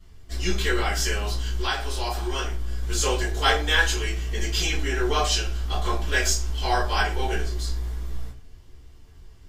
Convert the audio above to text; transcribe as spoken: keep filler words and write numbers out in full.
eukaryotic cells, life was off and running, resulting quite naturally in the Cambrian eruption of complex hard-body organisms.